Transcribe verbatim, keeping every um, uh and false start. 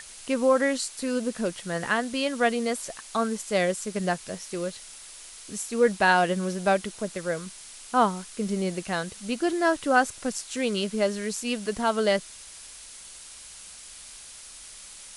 Give orders to the coachman, and be in readiness on the stairs to conduct us to it." The steward bowed and was about to quit the room. "Ah," continued the Count, "be good enough to ask Pastrini if he has received the tavolette